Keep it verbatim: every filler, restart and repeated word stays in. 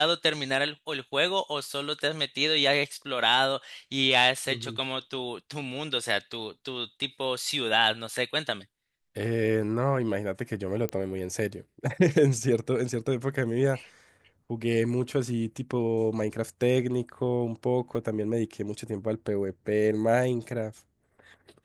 terminar el, el juego o solo te has metido y has explorado y has hecho Ujú. como tu, tu mundo, o sea, tu, tu tipo ciudad, no sé, cuéntame. Eh, no, imagínate que yo me lo tomé muy en serio. En cierto, en cierta época de mi vida jugué mucho así, tipo Minecraft técnico, un poco. También me dediqué mucho tiempo al PvP en Minecraft.